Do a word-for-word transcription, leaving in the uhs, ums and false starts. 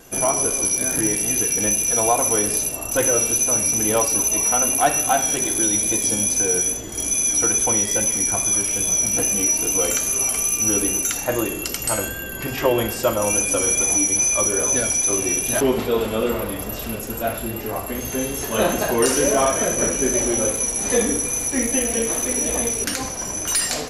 processes to create music, and in, in a lot of ways, it's like I was just telling somebody else, it, it kind of, I, I think it really fits into sort of twentieth century composition techniques of like really heavily kind of controlling some elements of it, but leaving other elements yeah. totally. It's cool to build another one of these instruments that's actually dropping things, like these boards are dropping, like physically like.